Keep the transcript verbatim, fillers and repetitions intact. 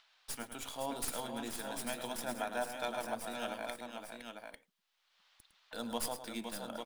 ما سمعتوش خالص اول ما نزل، انا سمعته مثلا بعدها بتلات اربع سنين ولا حاجه. انبسطت جدا بقى.